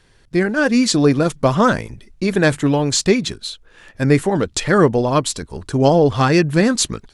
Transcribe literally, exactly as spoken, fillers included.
They are not easily left behind, even after long stages, and they form a terrible obstacle to all high advancement.